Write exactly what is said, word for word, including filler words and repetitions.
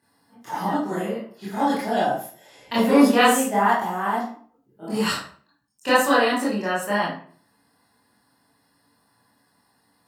Probably. You probably could have. And if it was guess, really that bad. Ugh. Yeah. Guess what Anthony does then?